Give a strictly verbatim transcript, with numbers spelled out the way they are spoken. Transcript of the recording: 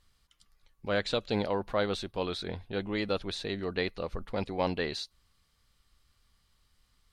By accepting our privacy policy, you agree that we save your data for twenty-one days.